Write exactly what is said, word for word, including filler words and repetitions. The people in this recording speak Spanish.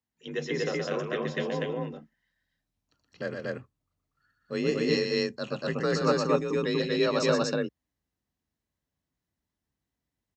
indecisa hasta el último segundo. Claro, claro. Oye, oye eh, al respecto de ese partido que ya iba a pasar el